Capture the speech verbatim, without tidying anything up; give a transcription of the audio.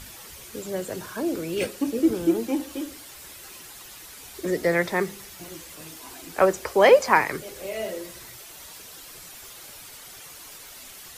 He says, I'm hungry. Mm-hmm. Is it dinner time? It is playtime. Oh, it's playtime. It is.